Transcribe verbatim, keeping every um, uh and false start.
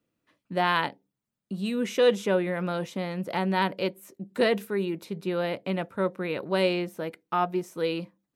that you should show your emotions and that it's good for you to do it in appropriate ways. Like, obviously,